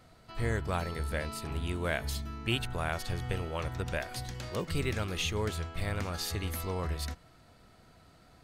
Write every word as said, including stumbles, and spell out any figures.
Paragliding events in the U S Beach Blast has been one of the best. Located on the shores of Panama City, Florida,